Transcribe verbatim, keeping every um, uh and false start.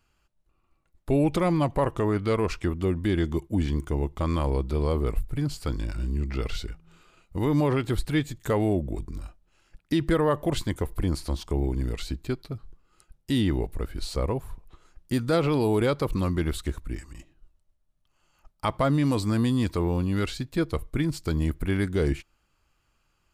По утрам на парковой дорожке вдоль берега узенького канала Делавэр в Принстоне, Нью-Джерси, вы можете встретить кого угодно. И первокурсников Принстонского университета, и его профессоров, и даже лауреатов Нобелевских премий. А помимо знаменитого университета в Принстоне и в прилегающих